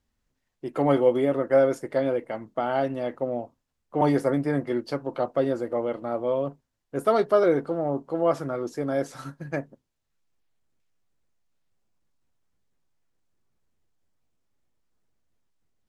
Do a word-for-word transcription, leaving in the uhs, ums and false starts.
Y cómo el gobierno cada vez que cambia de campaña, cómo, cómo ellos también tienen que luchar por campañas de gobernador. Está muy padre de cómo, cómo hacen alusión a eso.